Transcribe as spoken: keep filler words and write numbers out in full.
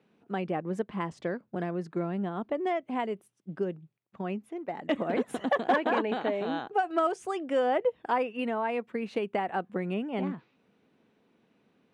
My dad was a pastor when I was growing up, and that had its good points and bad points. Like anything. But mostly good. I, you know, I appreciate that upbringing. And yeah.